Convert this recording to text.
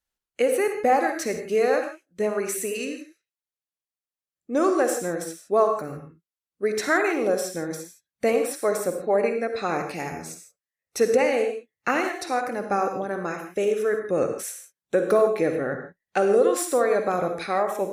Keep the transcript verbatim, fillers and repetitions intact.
Is it better to give than receive? New listeners, welcome. Returning listeners, thanks for supporting the podcast. Today, I am talking about one of my favorite books, The Go-Giver, a little story about a powerful